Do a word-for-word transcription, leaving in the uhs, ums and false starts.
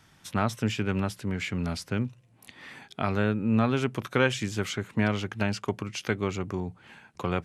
szesnastym, siedemnastym i osiemnastym. Ale należy podkreślić ze wszech miar, że Gdańsk oprócz tego, że był kolebką